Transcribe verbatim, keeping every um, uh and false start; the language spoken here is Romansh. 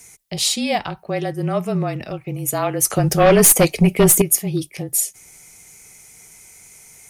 Aschia ha quella danovamein organisau las controllas tecnicas dils vehichels.